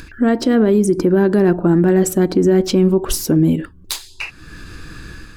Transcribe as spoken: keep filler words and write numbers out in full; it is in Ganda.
Lwaki abayizi tebaagala kwambala ssaati za kyenvu ku ssomero?